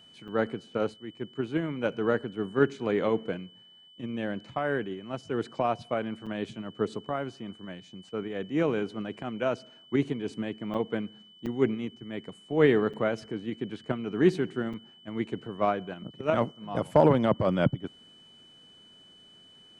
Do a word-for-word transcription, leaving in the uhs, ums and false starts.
sort of records trust, we could presume that the records were virtually open in their entirety unless there was classified information or personal privacy information. So the ideal is when they come to us, we can just make them open. You wouldn't need to make a FOIA request because you could just come to the research room and we could provide them. Okay. So that now, was the model. Now, following up on that, because